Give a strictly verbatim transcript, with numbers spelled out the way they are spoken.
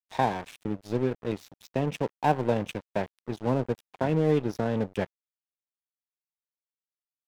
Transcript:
hash to exhibit a substantial avalanche effect is one of its primary design objectives.